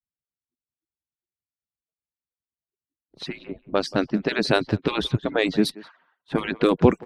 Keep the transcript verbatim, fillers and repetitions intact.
Sí, bastante interesante todo esto que me dices, sobre todo porque